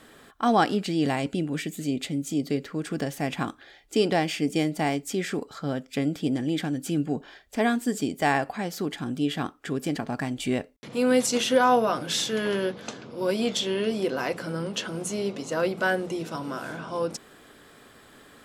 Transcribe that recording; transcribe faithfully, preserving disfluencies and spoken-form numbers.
澳网一直以来并不是自己成绩最突出的赛场，近一段时间在技术和整体能力上的进步，才让自己在快速场地上逐渐找到感觉。因为其实澳网是我一直以来可能成绩比较一般的地方嘛，然后